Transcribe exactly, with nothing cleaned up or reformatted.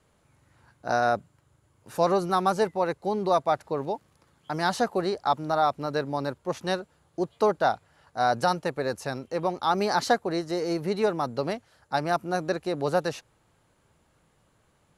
ফরজ নামাজের পরে কোন দোয়া পাঠ করব। আমি আশা করি আপনারা আপনাদের মনের প্রশ্নের উত্তরটা জানতে পেরেছেন এবং আমি আশা করি যে এই ভিডিওর মাধ্যমে আমি আপনাদেরকে বোঝাতে